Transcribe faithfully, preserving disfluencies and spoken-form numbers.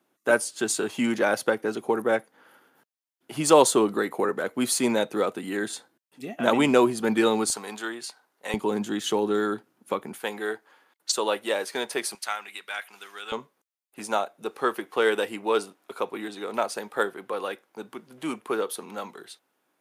that's just a huge aspect as a quarterback. He's also a great quarterback. We've seen that throughout the years. Yeah. Now, I mean, we know he's been dealing with some injuries, ankle injuries, shoulder, fucking finger. So, like, yeah, it's going to take some time to get back into the rhythm. He's not the perfect player that he was a couple years ago. I'm not saying perfect, but, like, the, the dude put up some numbers.